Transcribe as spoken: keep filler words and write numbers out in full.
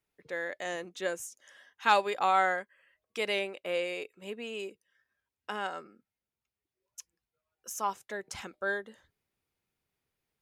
character and just how we are getting a maybe um softer tempered